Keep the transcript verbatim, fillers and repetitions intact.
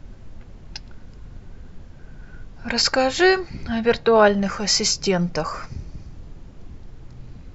Расскажи о виртуальных ассистентах.